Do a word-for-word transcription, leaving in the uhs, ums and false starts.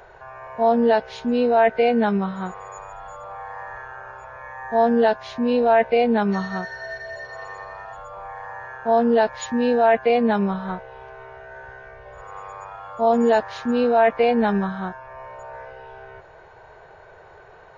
ఓం లక్ష్మీవాటే నమః. ఓం లక్ష్మీవాటే నమః. ఓం లక్ష్మీవాటే నమః. ఓం లక్ష్మీవాటే నమః.